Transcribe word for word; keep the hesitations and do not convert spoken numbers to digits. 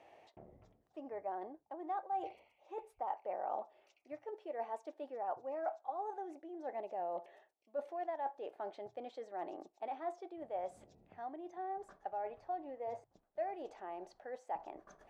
finger gun, and when that light hits that barrel, your computer has to figure out where all of those beams are going to go before that update function finishes running. And it has to do this how many times? I've already told you this, thirty times per second.